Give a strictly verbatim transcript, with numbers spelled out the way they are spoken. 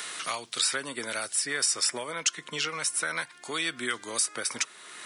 autor srednje generacije sa slovenačke književne scene, koji je bio gost pesničkog